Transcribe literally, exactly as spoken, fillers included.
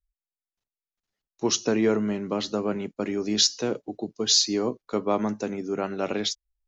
Posteriorment va esdevenir periodista, ocupació que va mantenir durant la resta de la seva vida.